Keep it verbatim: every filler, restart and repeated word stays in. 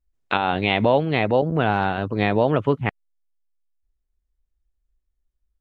Ờ, ngày bốn ngày bốn là ngày bốn là Phước